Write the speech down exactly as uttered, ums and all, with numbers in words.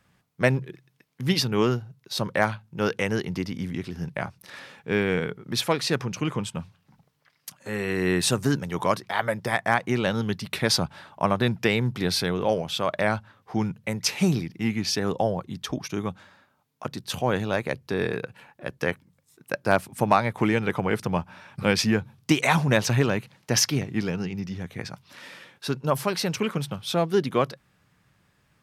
man viser noget, som er noget andet, end det, det i virkeligheden er. Øh, hvis folk ser på en tryllekunstner, øh, så ved man jo godt, at ja, der er et eller andet med de kasser, og når den dame bliver savet over, så er hun antageligt ikke savet over i to stykker. Og det tror jeg heller ikke, at, øh, at der, der er for mange af kollegerne, der kommer efter mig, når jeg siger, det er hun altså heller ikke. Der sker et eller andet inde i de her kasser. Så når folk ser en tryllekunstner, så ved de godt,